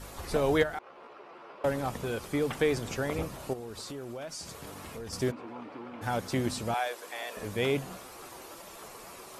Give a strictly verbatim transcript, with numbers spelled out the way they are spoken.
So we are starting off the field phase of training for SERE West, where the students are going to learn how to survive and evade